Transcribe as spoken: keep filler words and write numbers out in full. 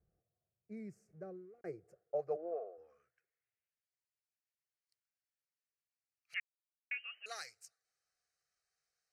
is the light of the world. Light.